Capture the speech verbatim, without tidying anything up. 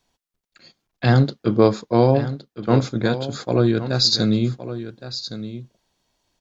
And, above all, and above don't forget all, to follow your destiny. Follow your destiny.